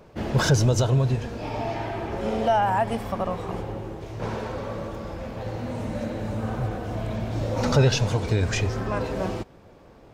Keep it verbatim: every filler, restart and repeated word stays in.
وخزمة زغ المدير؟ لا عادي فغروخة. تقدرش مخلوق تدير كشيء؟ مرحبا.